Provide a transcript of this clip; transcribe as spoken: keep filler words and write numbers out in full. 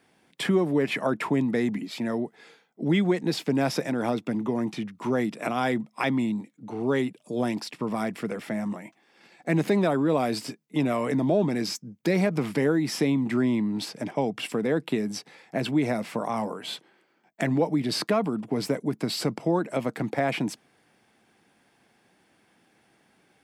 two of which are twin babies. You know, we witnessed Vanessa and her husband going to great, and I I mean great lengths to provide for their family. And the thing that I realized, you know, in the moment is they have the very same dreams and hopes for their kids as we have for ours. And what we discovered was that with the support of a compassion